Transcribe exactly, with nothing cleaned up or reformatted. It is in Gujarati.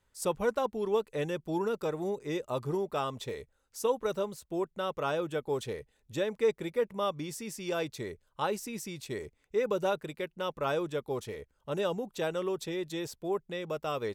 સફળતાપૂર્વક એને પૂર્ણ કરવું એ અઘરું કામ છે. સૌપ્રથમ સ્પોર્ટના પ્રાયોજકો છે જેમ કે ક્રિકેટમાં બીસીસીઆઈ છે, આઈસીસી છે એ બધા ક્રિકેટના પ્રાયોજકો છે અને અમુક ચેનલો છે જે સ્પોર્ટને બતાવે